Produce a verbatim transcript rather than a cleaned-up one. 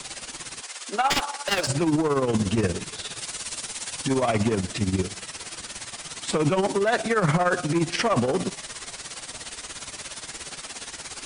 Not as the world gives, do I give to you. So don't let your heart be troubled,